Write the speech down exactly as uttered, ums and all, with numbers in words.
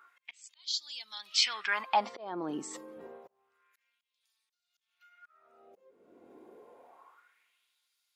especially among children and families.